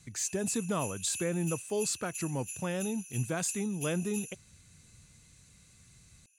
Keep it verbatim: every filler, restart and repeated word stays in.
Extensive knowledge spanning the full spectrum of planning, investing, lending,